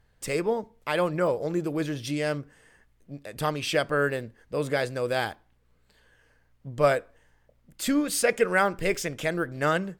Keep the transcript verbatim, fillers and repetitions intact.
Table? I don't know. Only the Wizards G M, Tommy Shepard, and those guys know that. But two second-round picks and Kendrick Nunn